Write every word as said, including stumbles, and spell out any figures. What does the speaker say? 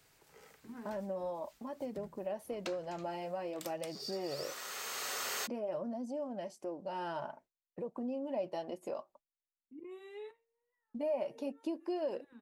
あの待てど暮らせど名前は呼ばれずで同じような人がろくにんぐらいいたんですよ。えー、で結局